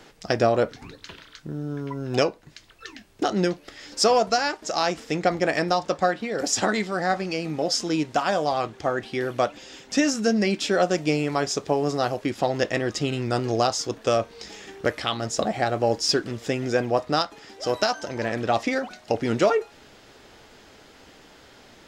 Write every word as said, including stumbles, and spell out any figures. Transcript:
I doubt it. Mm, nope. Nothing new. So with that, I think I'm going to end off the part here. Sorry for having a mostly dialogue part here, but 'tis the nature of the game, I suppose, and I hope you found it entertaining nonetheless with the, the comments that I had about certain things and whatnot. So with that, I'm going to end it off here. Hope you enjoyed.